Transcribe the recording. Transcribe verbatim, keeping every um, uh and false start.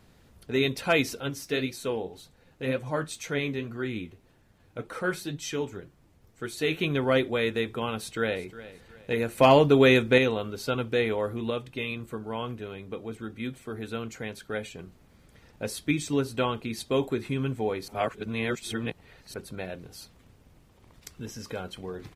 They entice unsteady souls. They have hearts trained in greed. Accursed children. Forsaking the right way, they've gone astray. They have followed the way of Balaam, the son of Beor, who loved gain from wrongdoing, but was rebuked for his own transgression. A speechless donkey spoke with human voice. It's madness. This is God's word.